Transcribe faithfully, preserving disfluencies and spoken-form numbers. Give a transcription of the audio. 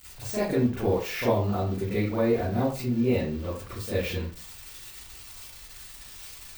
A second torch shone under the gateway, announcing the end of the procession.